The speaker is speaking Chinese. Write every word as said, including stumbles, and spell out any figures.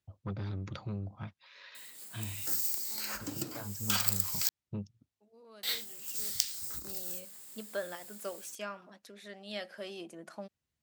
活得很不痛快。唉，我觉得这样真的不很好。嗯。不过这只是你你本来的走向嘛，就是你也可以就通